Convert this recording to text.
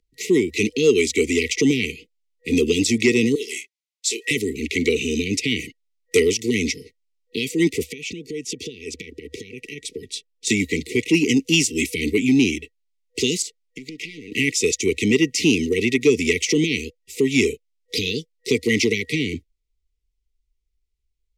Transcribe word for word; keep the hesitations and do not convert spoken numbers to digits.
Crew can always go the extra mile, and the ones who get in early, so everyone can go home on time. There's Grainger, offering professional-grade supplies backed by product experts, so you can quickly and easily find what you need. Plus, you can count on access to a committed team ready to go the extra mile for you. Call, click Grainger dot com,